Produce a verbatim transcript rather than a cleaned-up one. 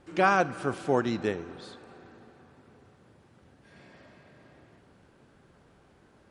God for forty days.